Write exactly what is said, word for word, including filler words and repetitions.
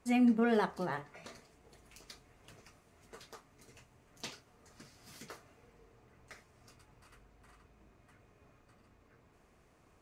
Sing bulaklak.